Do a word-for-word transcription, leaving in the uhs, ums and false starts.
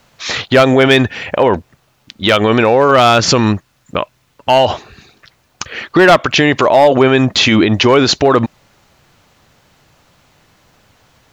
young women or young women or uh, some all great opportunity for all women to enjoy the sport of